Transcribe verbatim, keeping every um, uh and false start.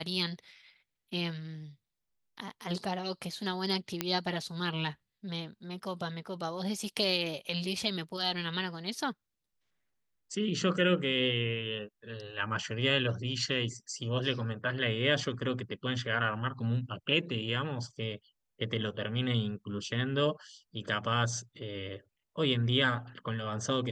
harían em, a- al karaoke. Es una buena actividad para sumarla. Me, me copa, me copa. ¿Vos decís que el D J me puede dar una mano con eso? Sí, yo creo que la mayoría de los D Js, si vos le comentás la idea, yo creo que te pueden llegar a armar como un paquete, digamos, que, que te lo termine incluyendo y capaz, eh, hoy en día, con lo avanzado que